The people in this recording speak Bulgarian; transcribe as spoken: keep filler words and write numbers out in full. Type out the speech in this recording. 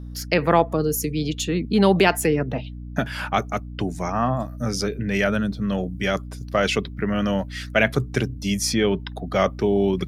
Европа да се види, че и на обяд се яде. А, а това за неяденето на обяд, това е, защото примерно това е някаква традиция от когато, да